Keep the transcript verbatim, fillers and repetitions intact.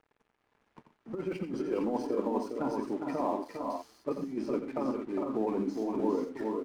The British Museum also holds classical casts, but these are currently all in storage.